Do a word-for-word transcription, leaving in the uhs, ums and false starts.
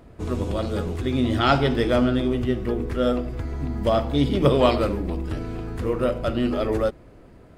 Doctor भगवान का रूप, लेकिन यहाँ के देखा मैंने कि ये डॉक्टर वाकई ही भगवान का रूप होते हैं। डॉक्टर अनिल अरोड़ा